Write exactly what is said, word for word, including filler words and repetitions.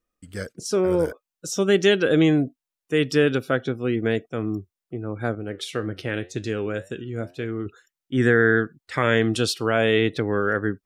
you get. So, so they did, I mean, they did effectively make them, you know, have an extra mechanic to deal with. You have to either time just right, or every